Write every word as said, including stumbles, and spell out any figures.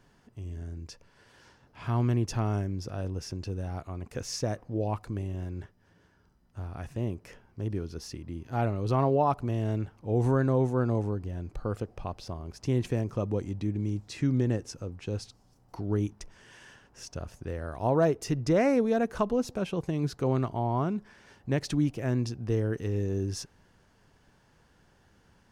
And how many times I listened to that on a cassette Walkman, uh, I think. Maybe it was a C D. I don't know. It was on a Walkman over and over and over again. Perfect pop songs. Teenage Fan Club, What You Do to Me. Two minutes of just great stuff there. All right. Today, we got a couple of special things going on. Next weekend, there is